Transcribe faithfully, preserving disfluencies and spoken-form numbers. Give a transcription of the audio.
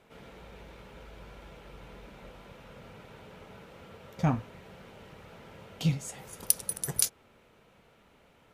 Come. Geri zekalı.